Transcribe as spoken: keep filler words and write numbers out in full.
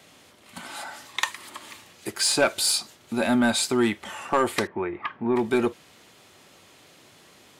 accepts the M S three perfectly. A little bit of